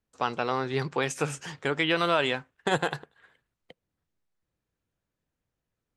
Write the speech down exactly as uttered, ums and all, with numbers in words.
Pantalones bien puestos. Creo que yo no lo haría.